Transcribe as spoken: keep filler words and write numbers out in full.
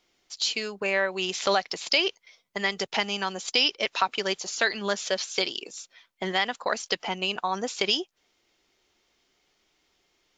to where we select a state, and then depending on the state, it populates a certain list of cities. And then, of course, depending on the city,